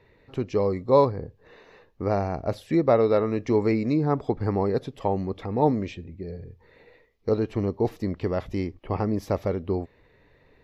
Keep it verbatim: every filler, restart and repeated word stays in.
تو جایگاهه و از سوی برادران جوینی هم خب حمایت تام و تمام میشه دیگه. یادتونه گفتیم که وقتی تو همین سفر دو